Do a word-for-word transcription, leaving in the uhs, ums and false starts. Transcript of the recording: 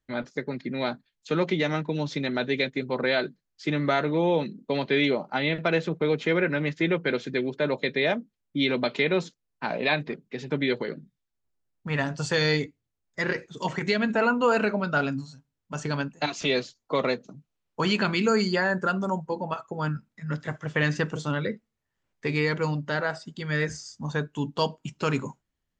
cinemática continúa, solo que llaman como cinemática en tiempo real. Sin embargo, como te digo, a mí me parece un juego chévere, no es mi estilo, pero si te gustan los G T A y los vaqueros, adelante, que es este videojuego. Mira, entonces, es re- objetivamente hablando, es recomendable, entonces, básicamente. Así es, correcto. Oye, Camilo, y ya entrándonos un poco más como en, en nuestras preferencias personales, te quería preguntar así que me des, no sé, tu top histórico.